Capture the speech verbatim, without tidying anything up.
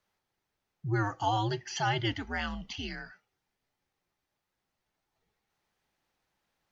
We're all excited around here.